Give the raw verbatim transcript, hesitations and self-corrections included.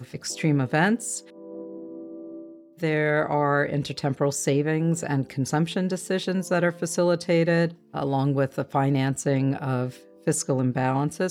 extreme events. There are intertemporal savings and consumption decisions that are facilitated, along with the financing of fiscal imbalances.